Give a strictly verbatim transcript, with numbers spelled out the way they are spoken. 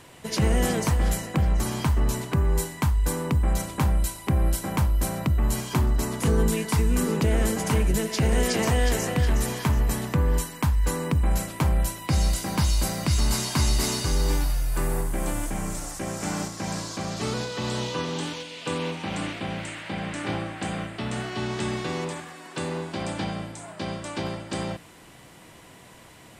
Telling me to dance, taking a chance.